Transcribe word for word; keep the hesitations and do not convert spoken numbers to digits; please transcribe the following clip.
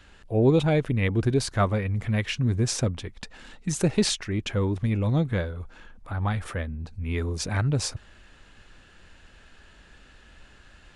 All that I have been able to discover in connection with this subject is the history told me long ago by my friend Niels Andersen.